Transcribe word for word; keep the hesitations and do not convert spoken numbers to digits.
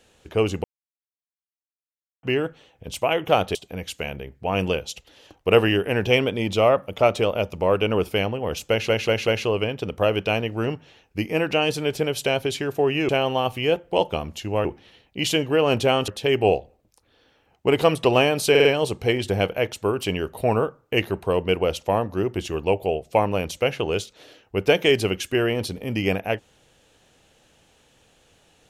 The Cozy Beer inspired cocktails and expanding wine list. Whatever your entertainment needs are, a cocktail at the bar, dinner with family, or a special, special, special event in the private dining room, the energized and attentive staff is here for you. Town Lafayette, welcome to our Easton Grill and Town table. When it comes to land sales, it pays to have experts in your corner. AcrePro Midwest Farm Group is your local farmland specialist with decades of experience in Indiana agriculture.